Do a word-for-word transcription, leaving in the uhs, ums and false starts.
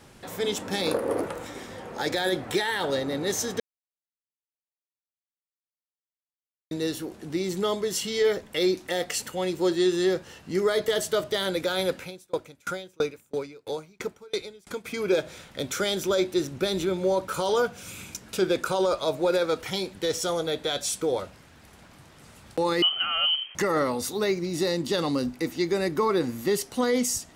Finished paint. I got a gallon, and this is the and there's these numbers here, eight x twenty-four zero zero. You write that stuff down, the guy in the paint store can translate it for you, or he could put it in his computer and translate this Benjamin Moore color to the color of whatever paint they're selling at that store. Boys, girls, ladies and gentlemen, if you're gonna go to this place,